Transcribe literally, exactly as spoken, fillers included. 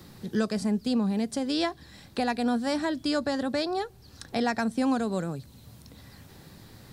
lo que sentimos en este día que la que nos deja el tío Pedro Peña en la canción Oro Boroy.